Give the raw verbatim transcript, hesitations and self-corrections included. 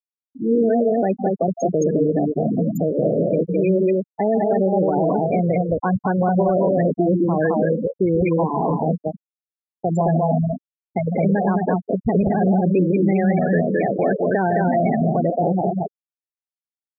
You really like my flexibility that I do. I have done it a while, and then on some level, it might be hard to have someone in my office, depending on how being there in order to get work done, and what if I have